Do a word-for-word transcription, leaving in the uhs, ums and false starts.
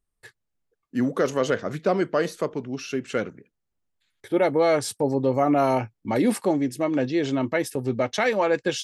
i Łukasz Warzecha. Witamy Państwa po dłuższej przerwie. Która była spowodowana majówką, więc mam nadzieję, że nam Państwo wybaczają, ale też